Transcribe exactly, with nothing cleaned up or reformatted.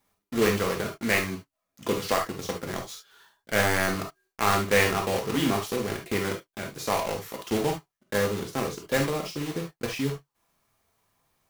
really enjoyed it, and then got distracted with something else. Um, and then I bought the remaster when it came out at the start of October. Uh, was it start of September actually, maybe, this year?